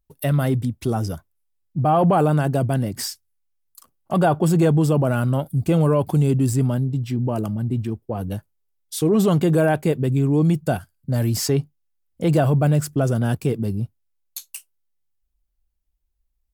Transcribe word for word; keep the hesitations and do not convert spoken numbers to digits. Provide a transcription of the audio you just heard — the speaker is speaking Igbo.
M I B Plaza. Baa ụgbọala na-aga Banex. Ọ ga-akwụsị gị ebe ụzọ gbara anọ nke nwere ọkụ na-eduzi ma ndị ji ụgbọala ma ndị ji ụkwụ aga. Soro ụzọ nke gara aka ekpe gị ruo mita narị ise. Ị ga-ahụ Banex Plaza n'aka ekpe gị.